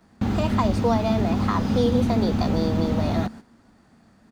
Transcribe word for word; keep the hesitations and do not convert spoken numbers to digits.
ให้ใครช่วยได้ไหมถามพี่ที่สนิทแต่มีมีไหมอ่ะ